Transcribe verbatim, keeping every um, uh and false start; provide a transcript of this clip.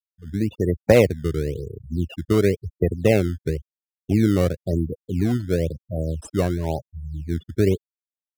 vincere e perdere, vincitore e perdente, winner and loser, eh, siano vincitore